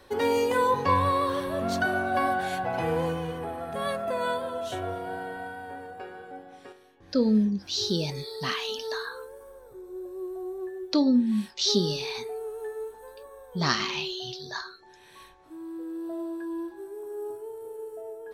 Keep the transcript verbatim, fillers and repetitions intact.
冬天来了，冬天来了。